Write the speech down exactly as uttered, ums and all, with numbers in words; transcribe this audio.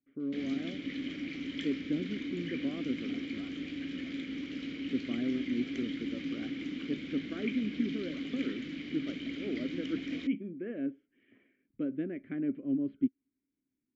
for a while. It doesn't seem to bother her as much. The violent nature of the dust rat. It's surprising to her at first. She's like, oh, I've never seen this. But then it kind of almost becomes